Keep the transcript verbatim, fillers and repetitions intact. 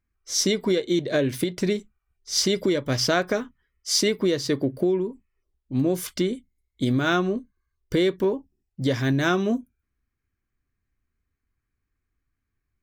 siku ya Eid al-Fitri, siku ya Pasaka, siku ya Sikukuru, mufti, imamu, pepo, jahanamu.